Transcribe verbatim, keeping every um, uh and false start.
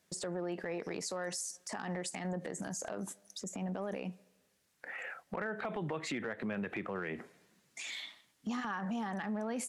just a really great resource to understand the business of sustainability. What are a couple books you'd recommend that people read? Yeah, man, I'm really